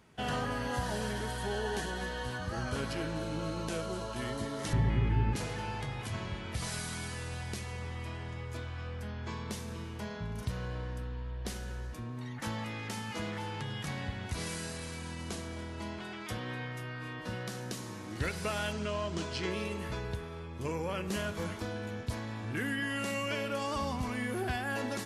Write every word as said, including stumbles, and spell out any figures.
Long before the legend ever did. Goodbye, Norma Jean, though I never knew you at all. You had the